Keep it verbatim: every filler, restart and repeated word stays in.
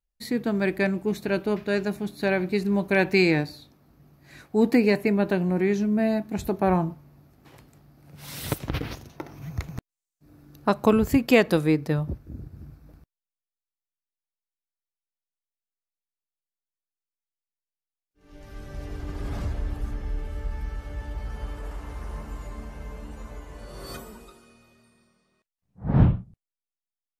του Αμερικανικού στρατού από το έδαφος της Αραβικής Δημοκρατίας. Ούτε για θύματα γνωρίζουμε προς το παρόν. Ακολουθεί και το βίντεο.